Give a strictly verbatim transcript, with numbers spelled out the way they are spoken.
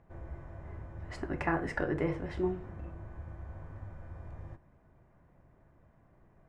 It's not the cat that's got the death wish, Mum.